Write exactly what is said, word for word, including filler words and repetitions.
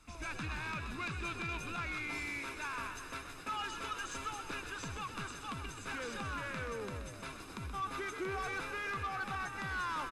Stretching out, whistle to the blade. Noise for the stomping to stop this fucking session. Monkey crew, how you feeling right about now?